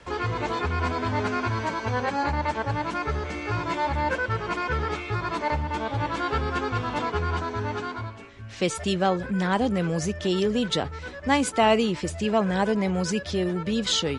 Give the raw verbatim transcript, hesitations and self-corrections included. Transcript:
Festival narodne muzike Ilidža, najstariji festival narodne muzike u bivšoj